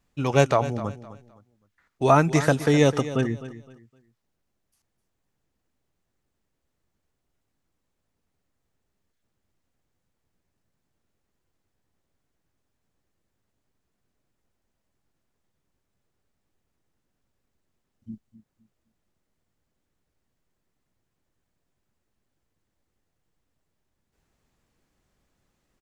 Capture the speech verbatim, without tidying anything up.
اللغات عموما، وعندي خلفية طبية.